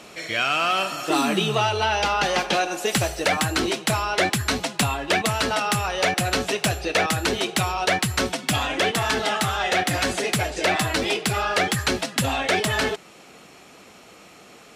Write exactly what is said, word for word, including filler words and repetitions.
क्या गाड़ी वाला आया घर से कचरा निकाल, गाड़ी वाला आया घर से कचरा निकाल, गाड़ी वाला आया घर से कचरा निकाल, गाड़ी वाला